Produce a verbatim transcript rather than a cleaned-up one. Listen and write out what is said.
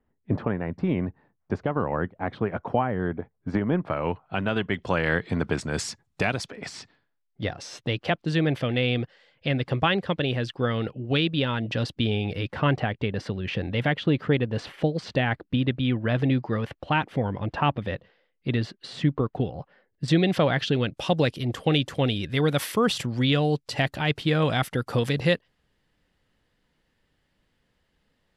In twenty nineteen, Discover dot org actually acquired ZoomInfo, another big player in the business data space. Yes, they kept the ZoomInfo name, and the combined company has grown way beyond just being a contact data solution. They've actually created this full stack B two B revenue growth platform on top of it. It is super cool. ZoomInfo actually went public in twenty twenty. They were the first real tech I P O after COVID hit.